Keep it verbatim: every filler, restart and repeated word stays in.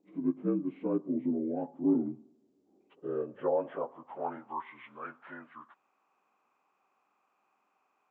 to the ten disciples in a locked room, and John chapter twenty, verses nineteen through